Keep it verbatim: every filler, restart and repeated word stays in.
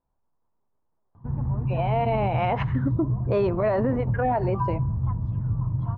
Bien. Ey, pero ese sí te regalé, che.